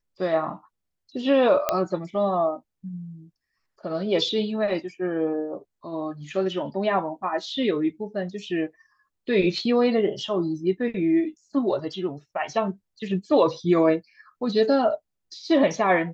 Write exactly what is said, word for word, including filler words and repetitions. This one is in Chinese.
对啊，就是呃，怎么说呢？嗯，可能也是因为就是呃，你说的这种东亚文化是有一部分就是对于 P U A 的忍受，以及对于自我的这种反向，就是自我 P U A，我觉得是很吓人。